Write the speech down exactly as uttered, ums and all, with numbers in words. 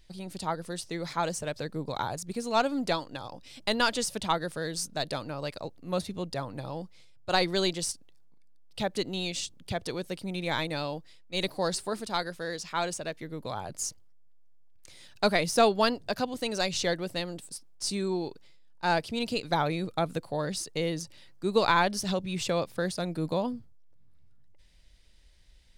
walking photographers through how to set up their Google Ads, because a lot of them don't know, and not just photographers that don't know, like uh, most people don't know, but I really just kept it niche, kept it with the community I know, made a course for photographers, how to set up your Google Ads. Okay, so one, a couple things I shared with them to uh, communicate value of the course is Google Ads help you show up first on Google.